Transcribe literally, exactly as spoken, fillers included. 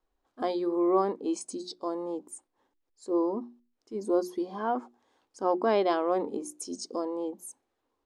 and you will run a stitch on it. So this is what we have. So I'll go ahead and run a stitch on it.